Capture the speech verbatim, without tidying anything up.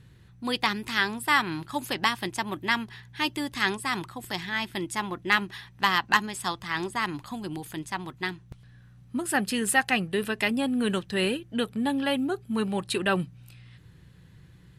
mười tám tháng giảm không phẩy ba phần trăm một năm, hai mươi tư tháng giảm không phẩy hai phần trăm một năm và ba mươi sáu tháng giảm không phẩy một phần trăm một năm. Mức giảm trừ gia cảnh đối với cá nhân người nộp thuế được nâng lên mức mười một triệu đồng.